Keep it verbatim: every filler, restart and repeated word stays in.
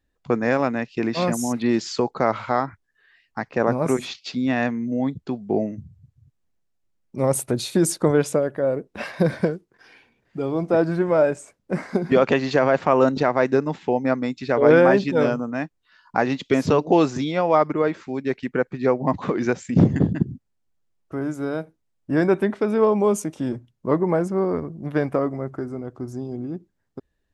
panela, né, que eles chamam Nossa, de socarrá, aquela nossa, crostinha é muito bom. nossa, tá difícil conversar, cara. Dá vontade demais. Pior que a gente já vai falando, já vai dando fome, a mente já vai É, então. imaginando, né? A gente pensou Sim, cozinha ou abre o iFood aqui para pedir alguma coisa assim. pois é. E eu ainda tenho que fazer o almoço aqui. Logo mais vou inventar alguma coisa na cozinha ali.